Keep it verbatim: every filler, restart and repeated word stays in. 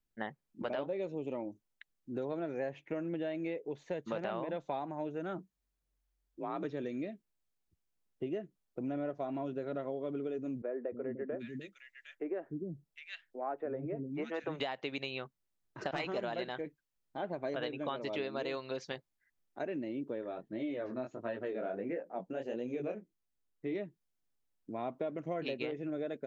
नहीं, मैं बताओ। पता है क्या सोच रहा हूँ। देखो अपना रेस्टोरेंट में जाएंगे उससे अच्छा ना, बताओ। मेरा फार्म हाउस है ना, वहां पे चलेंगे। ठीक है, तुमने मेरा फार्म हाउस देखा रखा होगा, बिल्कुल एकदम वेल डेकोरेटेड है। ठीक है, वहां चलेंगे। जिसमें तुम जाते भी नहीं हो, सफाई करवा बट लेना। हाँ, सफाई पता सफाई नहीं अपना कौन से करवा चूहे मरे लेंगे। होंगे उसमें। अरे नहीं, कोई बात नहीं, अपना सफाई सफाई करा लेंगे, अपना चलेंगे उधर। ठीक है, वहां पे अपना थोड़ा ठीक है। डेकोरेशन वगैरह